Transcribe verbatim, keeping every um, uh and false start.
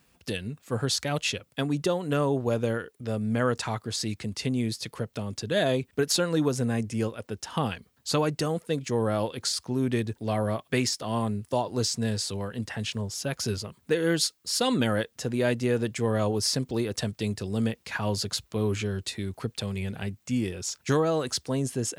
captain for her scout ship. And we don't know whether the meritocracy continues to Krypton today, but it certainly was an ideal at the time. So I don't think Jor-El excluded Lara based on thoughtlessness or intentional sexism. There's some merit to the idea that Jor-El was simply attempting to limit Cal's exposure to Kryptonian ideas. Jor-El explains this